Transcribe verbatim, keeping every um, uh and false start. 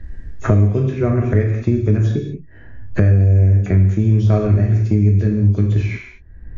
فما كنتش بعمل حاجات كتير بنفسي. آه كان في مساعدة من أهلي كتير جدا، مكنتش